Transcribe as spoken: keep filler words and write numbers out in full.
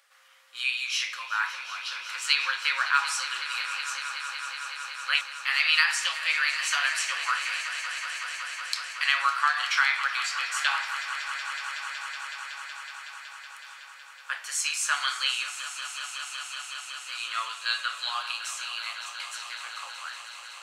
You you should go back and watch them because they were they were absolutely amazing. Like, and I mean, I'm still figuring this out. I'm still working, and I work hard to try and produce good stuff. But to see someone leave, you know, the the vlogging scene, it's, it's a difficult one.